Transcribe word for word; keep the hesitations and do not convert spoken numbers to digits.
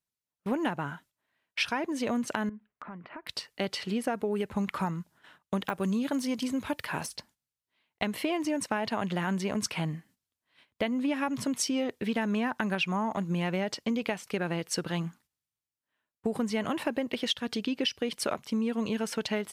Wunderbar. Schreiben Sie uns an kontakt at lisaboje punkt com und abonnieren Sie diesen Podcast. Empfehlen Sie uns weiter und lernen Sie uns kennen. Denn wir haben zum Ziel, wieder mehr Engagement und Mehrwert in die Gastgeberwelt zu bringen. Buchen Sie ein unverbindliches Strategiegespräch zur Optimierung Ihres Hotels